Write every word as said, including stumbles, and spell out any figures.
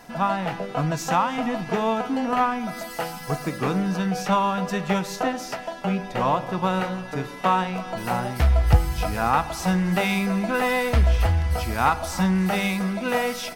High on the side of good and right, with the guns and swords of justice, we taught the world to fight like Japs and English, Japs and English.